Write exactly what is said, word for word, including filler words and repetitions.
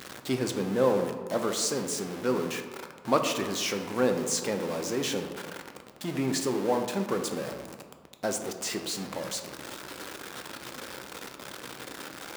He has been known ever since in the village, much to his chagrin and scandalization, he being still a warm temperance man, as the Tipson parson.